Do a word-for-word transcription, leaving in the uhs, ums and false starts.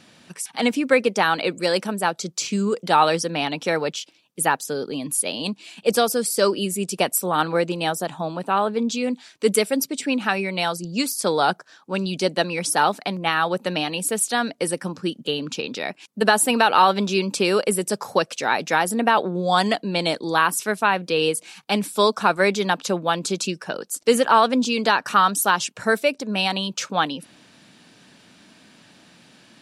And if you break it down, it really comes out to two dollars a manicure, which is absolutely insane. It's also so easy to get salon-worthy nails at home with Olive and June. The difference between how your nails used to look when you did them yourself and now with the Mani system is a complete game changer. The best thing about Olive and June too is it's a quick dry. Dries in about one minute, lasts for five days, and full coverage in up to one to two coats. Visit oliveandjune.com slash perfect Mani twenty.